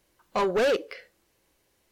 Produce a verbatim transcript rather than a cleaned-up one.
Awake!